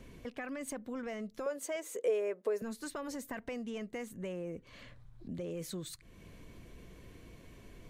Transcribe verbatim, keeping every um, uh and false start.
El Carmen Sepúlveda, entonces, eh, pues nosotros vamos a estar pendientes de, de sus